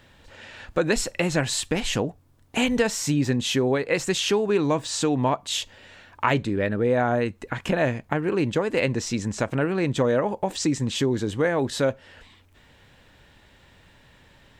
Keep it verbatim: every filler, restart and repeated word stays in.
But this is our special end of season show. It's the show we love so much. I do anyway. I I kind of I really enjoy the end of season stuff, and I really enjoy our off season shows as well. So